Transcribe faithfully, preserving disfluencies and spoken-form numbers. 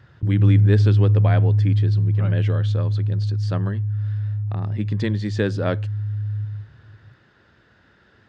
We believe this is what the Bible teaches, and we can right. measure ourselves against its summary. Uh, he continues, he says, uh,